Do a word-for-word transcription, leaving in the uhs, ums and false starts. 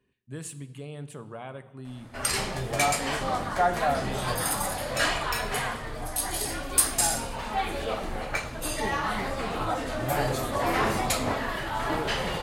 This began to radically...